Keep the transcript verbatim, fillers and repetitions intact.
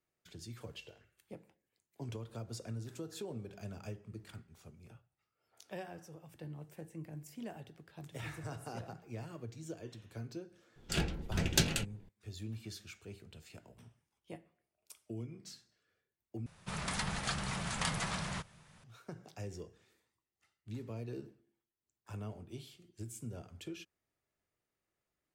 Schleswig-Holstein. Yep. Und dort gab es eine Situation mit einer alten Bekannten von mir. Also auf der Nordpfalz sind ganz viele alte Bekannte von Sebastian. Ja, aber diese alte Bekannte war ein persönliches Gespräch unter vier Augen. Ja. Und um also, wir beide, Anna und ich, sitzen da am Tisch.